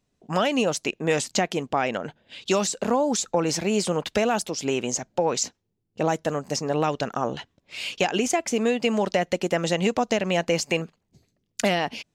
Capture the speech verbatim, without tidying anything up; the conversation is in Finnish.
mainiosti myös Jackin painon. Jos Rose olisi riisunut pelastusliivinsä pois ja laittanut ne sinne lautan alle. Ja lisäksi myytinmurtajat teki tämmöisen hypotermiatestin.